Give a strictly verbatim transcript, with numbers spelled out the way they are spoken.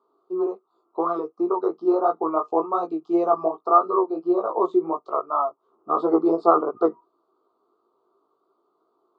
libre, con el estilo que quiera, con la forma que quiera, mostrando lo que quiera o sin mostrar nada. No sé qué piensas al respecto.